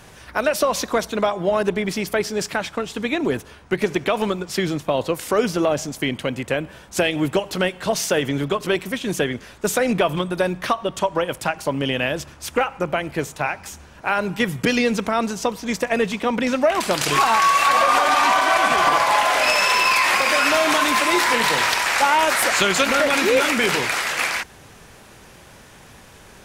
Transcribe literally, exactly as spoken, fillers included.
And let's ask the question about why the B B C is facing this cash crunch to begin with. Because the government that Susan's part of froze the licence fee in twenty ten, saying we've got to make cost savings, we've got to make efficiency savings. The same government that then cut the top rate of tax on millionaires, scrapped the banker's tax, and give billions of pounds in subsidies to energy companies and rail companies. Ah. But there's no money for these people. That's Susan, no money for young people.